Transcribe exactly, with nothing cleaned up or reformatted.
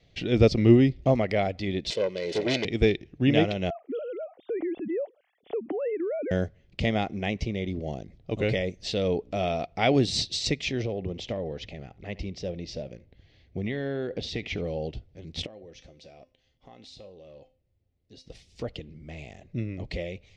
That's a movie? Oh my god, dude, it's so amazing. They remake? No, no, no. So here's the deal. So Blade Runner came out in nineteen eighty-one. Okay. Okay. So uh, I was six years old when Star Wars came out, nineteen seventy-seven. When you're a six-year-old and Star Wars comes out, Han Solo is the frickin' man. Mm. Okay.